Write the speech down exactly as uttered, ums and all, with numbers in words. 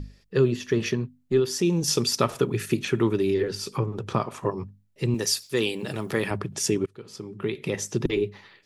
illustration. You'll have seen some stuff that we've featured over the years on the platform in this vein, and I'm very happy to say we've got some great guests today